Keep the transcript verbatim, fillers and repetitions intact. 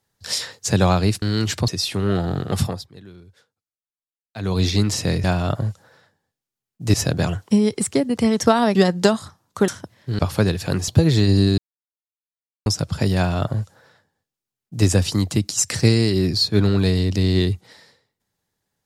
Ça leur arrive, je pense, session en, en France, mais le, à l'origine, c'est à, c'est à Berlin. Et est-ce qu'il y a des territoires avec tu adores connaître ? Parfois d'aller faire une spec, j'ai après il y a des affinités qui se créent et selon les les